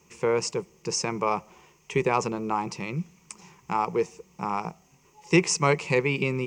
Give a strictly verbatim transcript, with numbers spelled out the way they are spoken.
first of December two thousand nineteen, uh, with uh, thick smoke heavy in the